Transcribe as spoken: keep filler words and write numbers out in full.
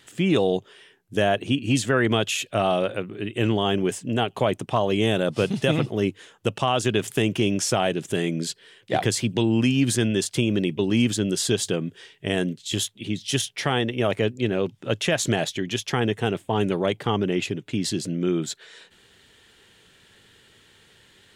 feel that he, he's very much uh, in line with not quite the Pollyanna, but definitely the positive thinking side of things, because yeah. he believes in this team and he believes in the system, and just he's just trying to, you know, like a you know a chess master, just trying to kind of find the right combination of pieces and moves.